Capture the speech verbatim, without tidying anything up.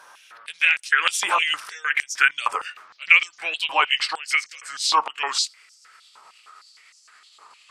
In that case, let's see how you fare against another. Another bolt of lightning strikes as Guts and Serpagos